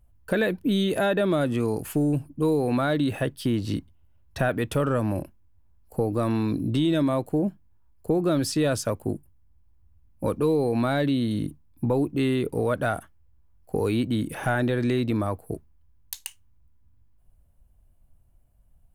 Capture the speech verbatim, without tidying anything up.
Kala ɓi adamajo fuu ɗo o mari hakkeji ta ɓe torra mo, ko ngam dina maako ko ngam siyasaaku. O ɗo o mari bawɗe o waɗa ko o yiɗi haa nder leydi maako.